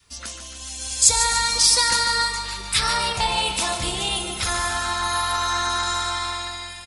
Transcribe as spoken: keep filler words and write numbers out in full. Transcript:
山上台北调频台。